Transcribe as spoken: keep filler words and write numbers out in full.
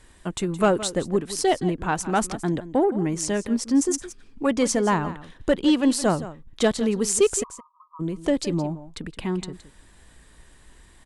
Two votes that would have certainly passed muster under ordinary circumstances were disallowed, but even so, Jutterley was six, only thirty more to be counted.